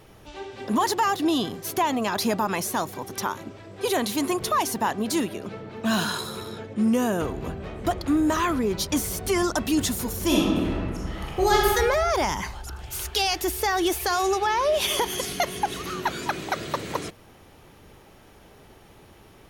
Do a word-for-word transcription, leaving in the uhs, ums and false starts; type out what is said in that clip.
What about me, standing out here by myself all the time? You don't even think twice about me, do you? No, but marriage is still a beautiful thing. What's the matter? Scared to sell your soul away?